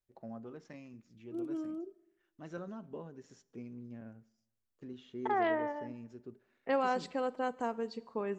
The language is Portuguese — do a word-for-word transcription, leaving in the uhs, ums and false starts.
com adolescentes, de adolescentes. Uhum. Mas ela não aborda esses teminhas, clichês, É, adolescentes e tudo. eu Tipo acho assim, que ela tratava de coisas